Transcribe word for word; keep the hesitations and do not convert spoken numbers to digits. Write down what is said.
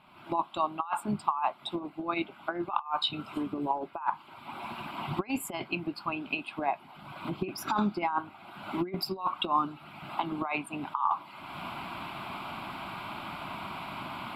locked on nice and tight to avoid overarching through the lower back. Reset in between each rep. The hips come down, ribs locked on, and raising up.